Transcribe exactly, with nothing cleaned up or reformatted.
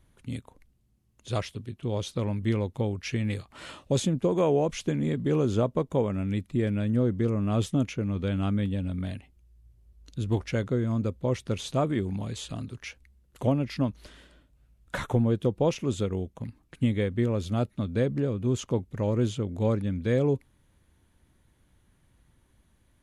knjigu. Zašto bi tu ostalom bilo ko učinio? Osim toga, uopšte nije bila zapakovana, niti je na njoj bilo naznačeno da je namenjena meni. Zbog čega je onda poštar stavio u moje sanduče? Konačno, kako mu je to pošlo za rukom? Knjiga je bila znatno deblja od uskog proreza u gornjem delu,